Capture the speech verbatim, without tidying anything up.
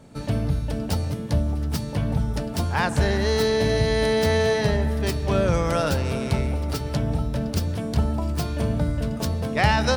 As if it were a year, gather